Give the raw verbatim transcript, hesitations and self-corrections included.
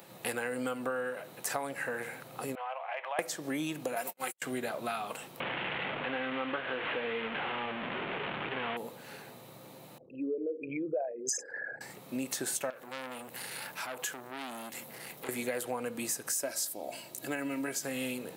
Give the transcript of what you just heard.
And I remember telling her, you know, I don't, I'd like to read, but I don't like to read out loud. And I remember her saying, um, you know, you, you guys need to start learning how to read if you guys want to be successful. And I remember saying,